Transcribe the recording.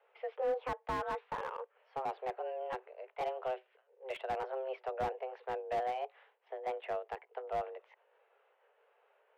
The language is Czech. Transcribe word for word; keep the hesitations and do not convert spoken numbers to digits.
se smíchat ta masa, no. Souhlasím, jako na kterýmkoliv, když to tak nazvu místo glamping jsme byli se Zdenčou, tak to bylo vždycky